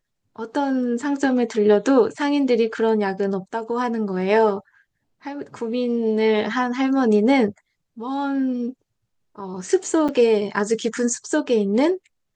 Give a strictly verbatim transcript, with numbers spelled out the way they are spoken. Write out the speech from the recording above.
어떤 상점에 들려도 상인들이 그런 약은 없다고 하는 거예요. 할, 고민을 한 할머니는 먼 어, 숲속에, 아주 깊은 숲속에 있는